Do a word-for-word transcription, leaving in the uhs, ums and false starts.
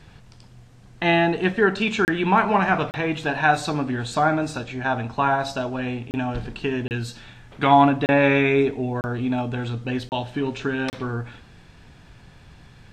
And if you're a teacher, you might want to have a page that has some of your assignments that you have in class. That way, you know, if a kid is gone a day, or, you know, there's a baseball field trip, or